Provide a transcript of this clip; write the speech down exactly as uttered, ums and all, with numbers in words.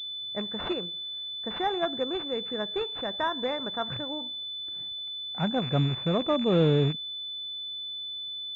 הם קשים. קשה להיות גמיש ויצירתי כשאתה במצב חירום. אגב, גם שאלות עוד